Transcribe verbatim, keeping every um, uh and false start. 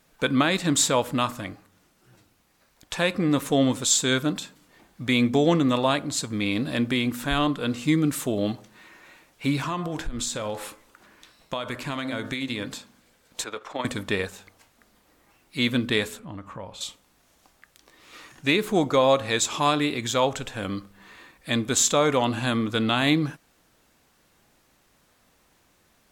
but made himself nothing, taking the form of a servant, being born in the likeness of men, and being found in human form, he humbled himself by becoming obedient to the point of death, even death on a cross. Therefore God has highly exalted him and bestowed on him the name